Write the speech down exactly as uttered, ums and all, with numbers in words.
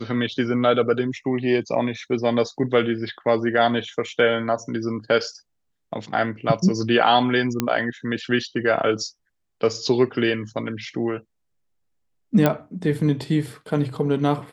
für mich, die sind leider bei dem Stuhl hier jetzt auch nicht besonders gut, weil die sich quasi gar nicht verstellen lassen. Die sind fest auf einem Platz. Also die Armlehnen sind eigentlich für mich wichtiger als das Zurücklehnen von dem Stuhl. Ja, definitiv kann ich komplett nach,